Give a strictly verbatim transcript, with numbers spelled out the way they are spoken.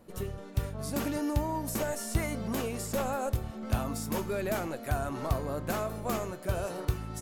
Заглянул в соседний сад, там смуглянка, молодованка